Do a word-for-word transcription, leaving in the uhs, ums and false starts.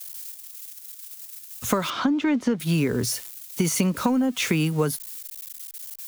For hundreds of years, the cinchona tree was